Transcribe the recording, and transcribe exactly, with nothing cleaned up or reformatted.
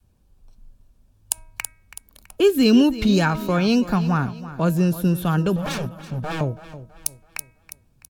Izi mu pii afroyin ka ho a ozin sunsuando bawo.